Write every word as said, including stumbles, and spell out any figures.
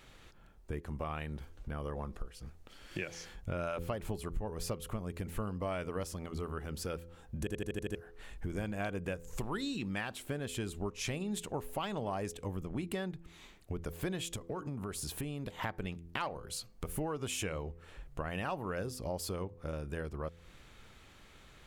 They combined. Now they're one person. Yes. Uh, Fightful's report was subsequently confirmed by the Wrestling Observer himself, who then added that three match finishes were changed or finalized over the weekend, with the finish to Orton versus Fiend happening hours before the show. Brian Alvarez, also uh, there, the